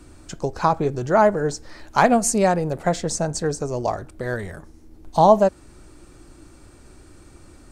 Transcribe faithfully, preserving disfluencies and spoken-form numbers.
copy of the drivers, I don't see adding the pressure sensors as a large barrier. All that